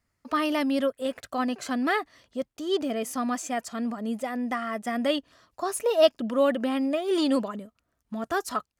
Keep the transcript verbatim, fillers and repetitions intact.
तपाईँलाई मेरो एक्ट कनेक्सनमा यति धेरै समस्या छन् भनी जान्दाजान्दै कसले एक्ट ब्रोडब्यान्ड नै लिनु भन्यो? म त छक्क परेँ।